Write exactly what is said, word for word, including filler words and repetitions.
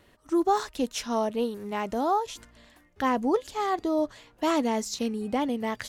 روباه که چاره‌ای نداشت قبول کرد و بعد از شنیدن نقش